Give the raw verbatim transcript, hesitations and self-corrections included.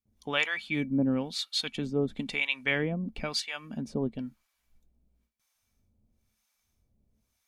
Lighter-hued minerals, such as those containing barium, calcium, and silicon.